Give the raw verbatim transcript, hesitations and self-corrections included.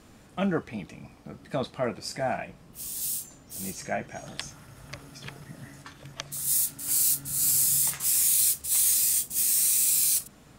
underpainting. It becomes part of the sky. And these sky palettes.